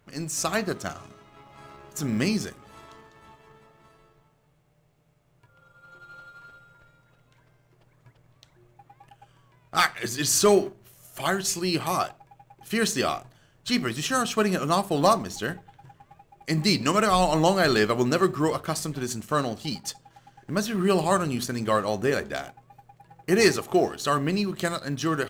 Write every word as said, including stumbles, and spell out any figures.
inside the town. It's amazing. Ah, it's, it's so fiercely hot. Fiercely hot. Jeepers, you sure are sweating an awful lot, mister. Indeed, no matter how long I live, I will never grow accustomed to this infernal heat. It must be real hard on you standing guard all day like that. It is, of course. There are many who cannot endure the